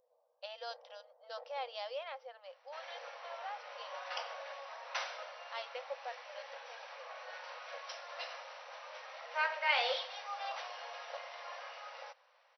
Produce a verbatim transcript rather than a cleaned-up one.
El otro, no quedaría bien hacerme uno en un brazo y el otro en el otro. Ahí te compartí los dos ejemplos. Camina ahí.